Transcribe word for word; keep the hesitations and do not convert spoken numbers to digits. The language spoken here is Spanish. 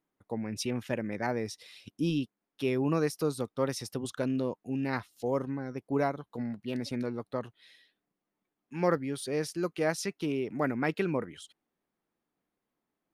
como en sí enfermedades y que uno de estos doctores esté buscando una forma de curar, como viene siendo el doctor Morbius, es lo que hace que, bueno, Michael Morbius.